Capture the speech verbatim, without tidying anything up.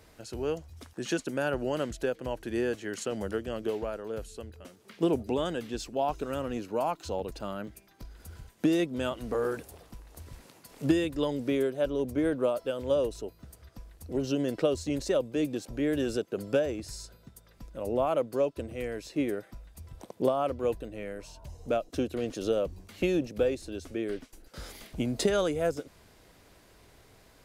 I said, well, it's just a matter of one of them stepping off to the edge here somewhere. They're gonna go right or left sometime. Little blunted just walking around on these rocks all the time. Big mountain bird, big long beard, had a little beard rot down low, so we'll zoom in close. So you can see how big this beard is at the base, and a lot of broken hairs here. A lot of broken hairs, about two, three inches up. Huge base of this beard. You can tell he hasn't